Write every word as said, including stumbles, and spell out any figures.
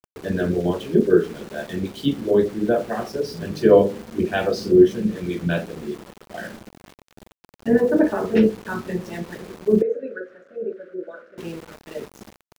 and then we'll launch a new version of that. And we keep going through that process until we have a solution and we've met the need requirement. And then from a confidence, confidence standpoint, we're basically we're testing because we want to gain confidence